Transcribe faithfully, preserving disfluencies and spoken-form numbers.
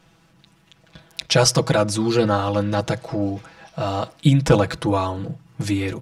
častokrát zúžená len na takú uh, intelektuálnu vieru.